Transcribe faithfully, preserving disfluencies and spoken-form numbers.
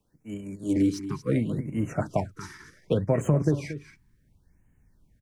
y, y listo, y, y ya está. Eh, por suerte,